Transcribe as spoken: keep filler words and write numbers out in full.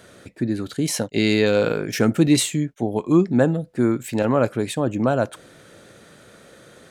que des autrices et heu, je suis un peu déçu pour eux même que finalement la collection a du mal à